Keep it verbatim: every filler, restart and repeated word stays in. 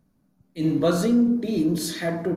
In buzzing, teams had to